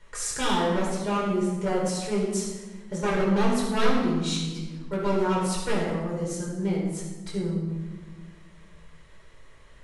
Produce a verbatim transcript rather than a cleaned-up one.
Sky rested on these dead streets as though an immense winding sheet were being outspread over this immense tomb.